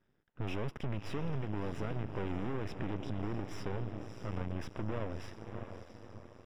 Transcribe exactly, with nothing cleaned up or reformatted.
Жесткими темными глазами появилась перед ее лицом, она не испугалась.